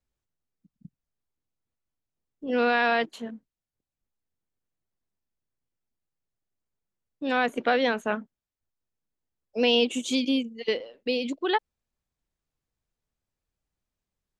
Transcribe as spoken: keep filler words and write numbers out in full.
Ouais, ouais, tu... ouais, c'est pas bien ça. Mais tu utilises. euh, Mais du coup, là.